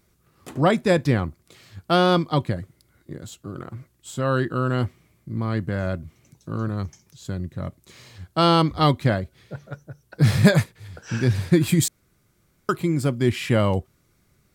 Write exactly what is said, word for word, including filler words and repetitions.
Write that down. Um, okay. Yes, Erna. Sorry, Erna. My bad. Erna, send cup. Um, okay. You workings of this show.